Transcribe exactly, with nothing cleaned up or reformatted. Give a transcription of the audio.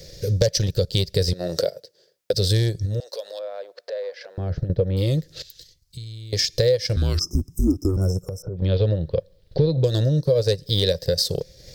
becsülik a kétkezi munkát. Tehát az ő munkamoráljuk teljesen más, mint a miénk, és teljesen más értelmezik azt, hogy mi az a munka. Korukban a munka az egy életre szól.